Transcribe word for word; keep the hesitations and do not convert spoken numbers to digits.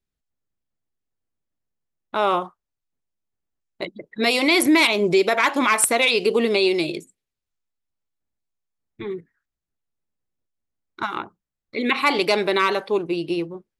اه. مايونيز ما عندي، ببعتهم على السريع يجيبوا لي مايونيز. مم. اه. المحل جنبنا على طول بيجيبوا.